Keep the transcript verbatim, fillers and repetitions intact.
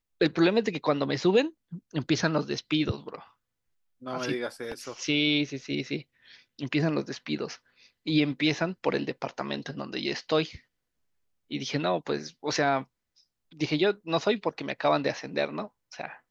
el problema es de que cuando me suben, empiezan los despidos, bro. No Así, me digas eso. Sí, sí, sí, sí. Empiezan los despidos. Y empiezan por el departamento en donde yo estoy. Y dije, no, pues, o sea, dije yo no soy porque me acaban de ascender, ¿no? O sea,